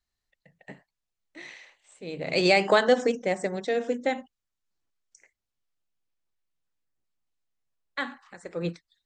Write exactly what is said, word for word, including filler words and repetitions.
Sí, ¿y ahí cuándo fuiste? ¿Hace mucho que fuiste? Ah, hace poquito.